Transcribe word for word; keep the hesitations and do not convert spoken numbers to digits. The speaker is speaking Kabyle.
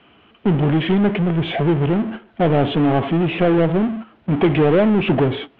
Ibulisyen akken ad isseḥbibren ad ɛassen ɣef yikayaden n taggara n useggas.